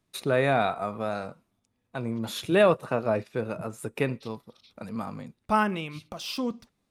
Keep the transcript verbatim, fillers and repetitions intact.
אשליה, אבל אני משלה אותך רייפר, אז זה כן טוב, אני מאמין. פנים, פשוט